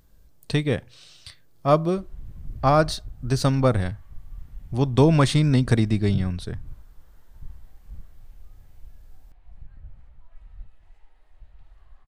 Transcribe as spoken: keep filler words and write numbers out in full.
ठीक है। अब आज दिसंबर है, वो दो मशीन नहीं खरीदी गई हैं उनसे।